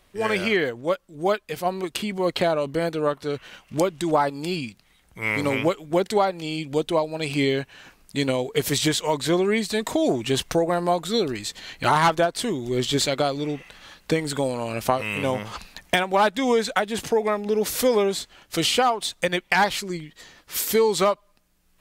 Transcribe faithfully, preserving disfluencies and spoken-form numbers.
Want to yeah. hear what what if I'm a keyboard cat or a band director, what do I need? Mm-hmm. You know, what what do I need? What do I want to hear? You know, if it's just auxiliaries, then cool, just program auxiliaries. You know, I have that too. It's just I got little things going on. If I, mm-hmm. you know, and what I do is I just program little fillers for shouts, and it actually fills up